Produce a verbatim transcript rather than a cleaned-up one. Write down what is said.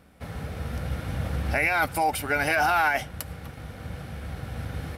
Hang on, folks, we're going to hit high.